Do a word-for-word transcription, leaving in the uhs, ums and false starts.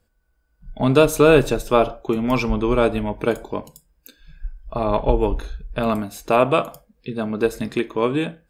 Onda sljedeća stvar koju možemo da uradimo preko a, ovog Elements taba, idemo desni klik ovdje